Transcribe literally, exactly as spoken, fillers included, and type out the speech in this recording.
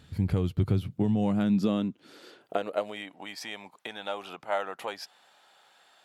from cows because we're more hands-on, and, and we, we see him in and out of the parlour twice